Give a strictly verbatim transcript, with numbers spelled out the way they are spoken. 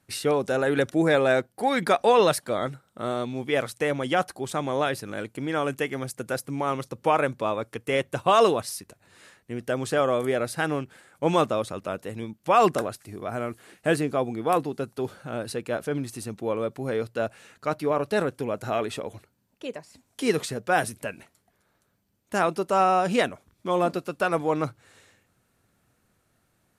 show täällä Yle Puheella ja kuinka ollaskaan uh, mun vierasteema jatkuu samanlaisena. Eli minä olen tekemässä tästä maailmasta parempaa, vaikka te ette halua sitä. Nimittäin mun seuraava vieras, hän on omalta osaltaan tehnyt valtavasti hyvää. Hän on Helsingin kaupungin valtuutettu uh, sekä feministisen puolueen puheenjohtaja Katju Aro. Tervetuloa tähän Ali-showhun. Kiitos. Kiitoksia, että pääsit tänne. Tämä on tota, hieno. Me ollaan tota, tänä vuonna